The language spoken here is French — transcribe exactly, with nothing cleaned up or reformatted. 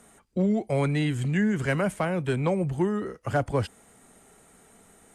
où on est venu vraiment faire de nombreux rapprochements.